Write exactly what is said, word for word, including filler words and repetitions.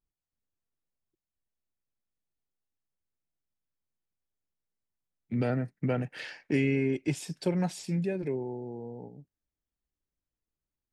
Bene, bene. E, e se tornassi indietro,